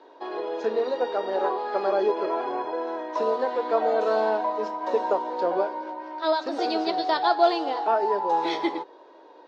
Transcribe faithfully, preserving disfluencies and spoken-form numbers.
Senyumnya ke kamera kamera YouTube. Senyumnya ke kamera TikTok. Coba. Kalau aku senyum, senyumnya senyum. Ke kakak boleh nggak? Oh iya boleh.